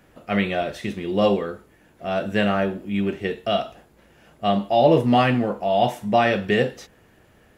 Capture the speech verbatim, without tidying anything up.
I mean, uh, excuse me, lower, uh, then I you would hit up. Um, all of mine were off by a bit.